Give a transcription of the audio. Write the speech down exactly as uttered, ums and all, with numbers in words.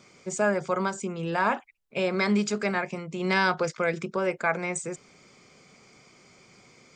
esa de forma similar. Eh, me han dicho que en Argentina, pues por el tipo de carnes es